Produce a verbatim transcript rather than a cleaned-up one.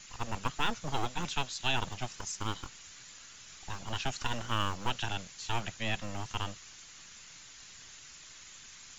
محمد الأحمر، وهوجه لشباب صغير أنا شفته الصراحة. يعني أنا شفت أنها موجهة للشباب الكبير، إنه مثلا